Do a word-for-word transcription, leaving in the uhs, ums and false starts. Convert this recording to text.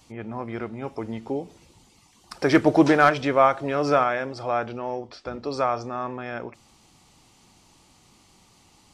jednoho výrobního podniku. Takže pokud by náš divák měl zájem zhlédnout tento záznam, je